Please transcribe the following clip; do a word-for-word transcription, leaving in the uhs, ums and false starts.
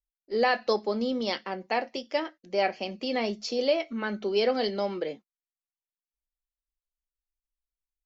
La toponimia antártica de Argentina y Chile mantuvieron el nombre.